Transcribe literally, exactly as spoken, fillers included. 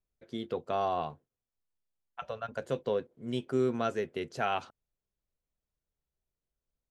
焼きとか、あとなんかちょっと肉混ぜてチャーハン